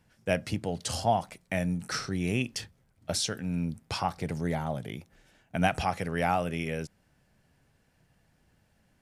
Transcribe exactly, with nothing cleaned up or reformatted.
that people talk and create a certain pocket of reality. And that pocket of reality is